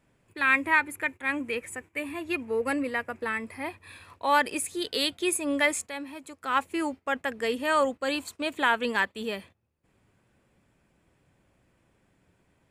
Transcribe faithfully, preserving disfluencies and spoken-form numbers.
Plant है, आप इसका ट्रंक देख सकते हैं, ये बोगनविला का प्लांट है और इसकी एक ही सिंगल स्टेम है जो काफ़ी ऊपर तक गई है और ऊपर ही इसमें फ्लावरिंग आती है।